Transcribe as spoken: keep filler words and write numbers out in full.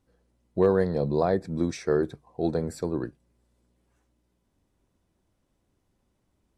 Wearing a light blue shirt holding celery.